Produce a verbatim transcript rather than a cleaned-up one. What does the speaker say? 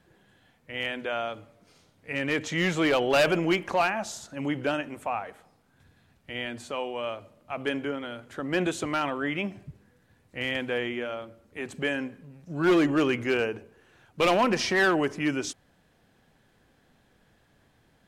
And uh, and it's usually an eleven-week class, and we've done it in five. And so uh, I've been doing a tremendous amount of reading, and a uh, it's been really, really good. But I wanted to share with you this.